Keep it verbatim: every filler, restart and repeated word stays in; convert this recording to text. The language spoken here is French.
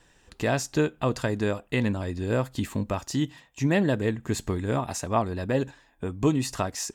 Podcast, Outrider et Landrider qui font partie du même label que Spoiler, à savoir le label Bonus Tracks.